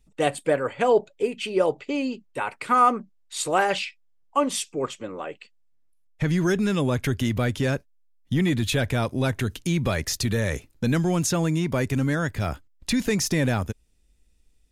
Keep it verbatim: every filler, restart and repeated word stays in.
That's BetterHelp, H-E-L-P dot com slash unsportsmanlike. Have you ridden an electric e-bike yet? You need to check out Lectric E-Bikes today, the number one selling e-bike in America. Two things stand out.